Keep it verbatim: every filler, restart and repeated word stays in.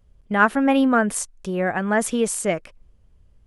Not for many months, dear, unless he is sick.